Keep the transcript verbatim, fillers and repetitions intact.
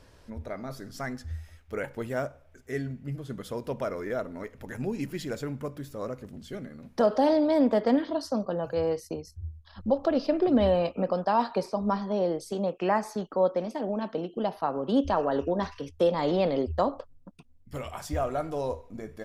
otra más en Sainz, pero después ya él mismo se empezó a autoparodiar, ¿no? Porque es muy difícil hacer un plot twist ahora que funcione, ¿no? Totalmente, tenés razón con lo que decís. Vos, por ejemplo, me, me contabas que sos más del cine clásico. ¿Tenés alguna película favorita o algunas que estén ahí en el top? Pero así hablando de